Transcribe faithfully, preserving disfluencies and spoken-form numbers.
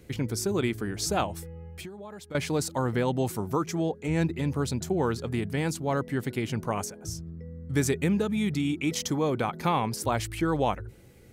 facility for yourself, Pure Water specialists are available for virtual and in-person tours of the advanced water purification process. Visit m w d h two o dot com slash pure water.